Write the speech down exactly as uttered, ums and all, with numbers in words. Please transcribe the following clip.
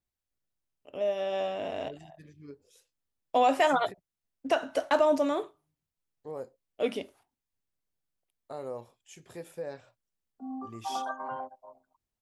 Euh, Vas-y, fais le jeu. On va faire Je suis un... prêt. T'as- t'as- Ah, pardon, t'en as un? Ouais. Ok. Alors, tu préfères les chiens